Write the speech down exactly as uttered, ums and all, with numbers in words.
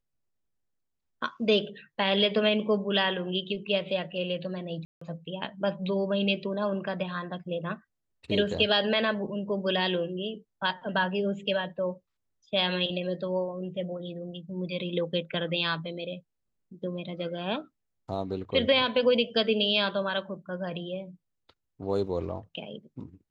हाँ, देख, पहले तो मैं इनको बुला लूंगी, क्योंकि ऐसे अकेले तो मैं नहीं छोड़ सकती यार। बस दो महीने तू ना उनका ध्यान रख लेना। फिर ठीक है। उसके बाद मैं ना उनको बुला लूंगी। बा, बाकी उसके बाद तो छह महीने में तो वो उनसे बोल ही दूंगी कि मुझे रिलोकेट कर दे यहाँ पे, मेरे जो मेरा जगह है। हाँ फिर बिल्कुल। तो यहाँ पे कोई दिक्कत ही नहीं है, यहाँ तो हमारा खुद का घर ही है। वही बोल रहा क्या ही। हूँ।